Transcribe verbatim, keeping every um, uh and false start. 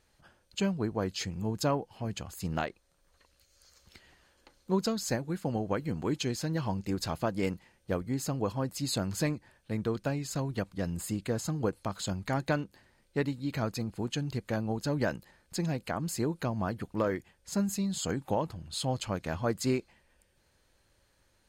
將會為全澳洲開咗先例。澳洲社會服務委員會最新一項調查發現，由於生活開支上升，令到低收入人士嘅生活百上加斤。一啲依靠政府津貼嘅澳洲人，正係減少購買肉類、新鮮水果同蔬菜嘅開支。